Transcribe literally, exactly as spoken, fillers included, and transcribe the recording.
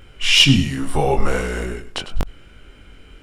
She vomit.